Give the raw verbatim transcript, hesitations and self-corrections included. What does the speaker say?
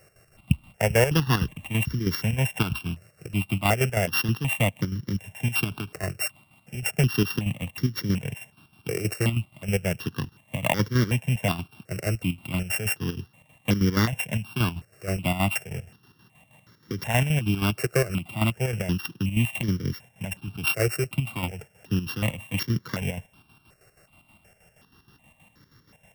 Although the heart appears to be a single structure, it is divided by its central septum into two separate parts, each consisting of two chambers, the atrium and the ventricle, that alternately contract and empty during systole, and relax and fill during diastole. The timing of the electrical and mechanical events in these chambers must be precisely controlled to ensure efficient cardiac